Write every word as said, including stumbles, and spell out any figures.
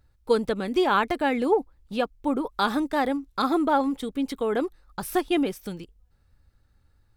కొంతమంది ఆటగాళ్ళు ఎప్పుడూ అహంకారం, అహంభావం చూపించుకోవడం అసహ్యమేస్తుంది.